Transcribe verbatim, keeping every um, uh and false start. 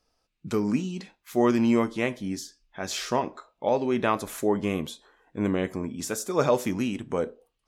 The lead for the New York Yankees has shrunk all the way down to four games in the American League East. That's still a healthy lead, but